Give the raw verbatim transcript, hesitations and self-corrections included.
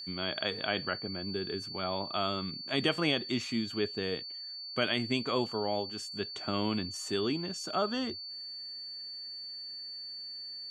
I, I, I'd recommend it as well. Um, I definitely had issues with it, but I think overall, just the tone and silliness of it